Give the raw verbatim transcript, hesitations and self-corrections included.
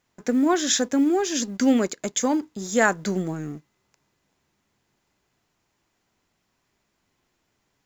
А ты можешь, а ты можешь думать, о чем я думаю?